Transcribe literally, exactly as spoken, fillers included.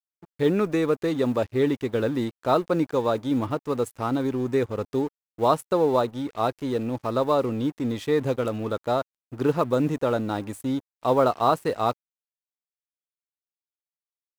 ಹೆಣ್ಣು ದೇವತೆ ಎಂಬ ಹೇಳಿಕೆಗಳಲ್ಲಿ ಕಾಲ್ಪನಿಕವಾಗಿ ಮಹತ್ವದ ಸ್ಥಾನವಿರುವುದೇ ಹೊರತು ವಾಸ್ತವವಾಗಿ ಆಕೆಯನ್ನು ಹಲವಾರು ನೀತಿ ನಿಷೇಧಗಳ ಮೂಲಕ ಗೃಹಬಂಧಿತಳನ್ನಾಗಿಸಿ ಅವಳ ಆಸೆ